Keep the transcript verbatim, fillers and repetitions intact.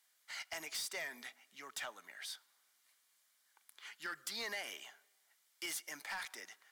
and extend your telomeres. Your D N A is impacted